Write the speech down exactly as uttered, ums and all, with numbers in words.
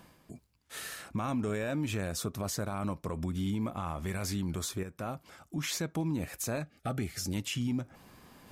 Mám dojem, že sotva se ráno probudím a vyrazím do světa, už se po mně chce, abych s něčím